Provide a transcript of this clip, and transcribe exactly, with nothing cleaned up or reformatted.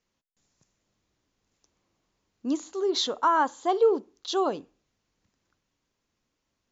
не слышу а салют джой